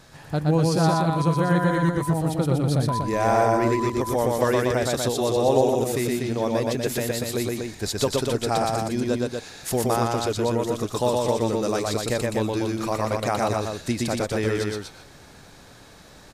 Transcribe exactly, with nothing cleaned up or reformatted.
It was, uh, it was a very, very good performance by both sides. Yeah, really good performance, very impressive. So it was all over the field. You know, I mentioned defensively, they stuck to their task. They knew that four masters had runners that could cause trouble, and the likes of Kevin Muldoon, Conor McCahill, these type of players.